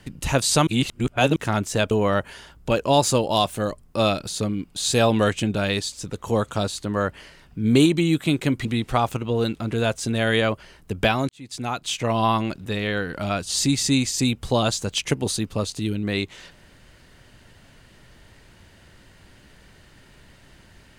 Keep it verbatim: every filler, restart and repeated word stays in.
have some other concept or but also offer uh, some sale merchandise to the core customer. Maybe you can compete, be profitable in, under that scenario. The balance sheet's not strong. They're uh, C C C plus, that's triple C plus to you and me.